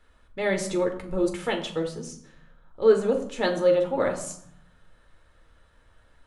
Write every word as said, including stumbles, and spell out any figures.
Mary Stuart composed French verses. Elizabeth translated Horace.